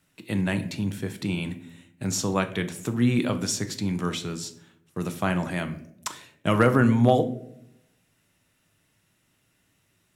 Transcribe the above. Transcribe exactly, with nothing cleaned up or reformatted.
in nineteen fifteen and selected three of the sixteen verses for the final hymn. Now, Reverend Malt